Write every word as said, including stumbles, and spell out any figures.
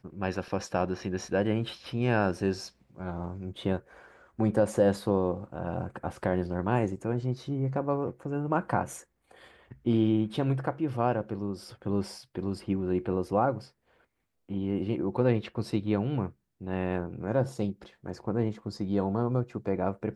mais afastado assim da cidade, a gente tinha, às vezes, ah, não tinha muito acesso a- às carnes normais, então a gente acabava fazendo uma caça. E tinha muito capivara pelos, pelos, pelos rios aí, pelos lagos. E a gen- quando a gente conseguia uma, né, não era sempre, mas quando a gente conseguia uma, meu tio pegava,